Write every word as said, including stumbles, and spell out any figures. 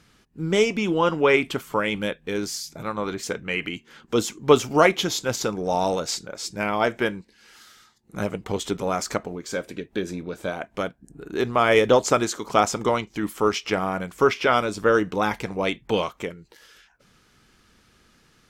maybe one way to frame it is, I don't know that he said maybe, was, was righteousness and lawlessness. Now, I've been, I haven't posted the last couple of weeks. I have to get busy with that. But in my adult Sunday school class, I'm going through First John, and First John is a very black and white book, and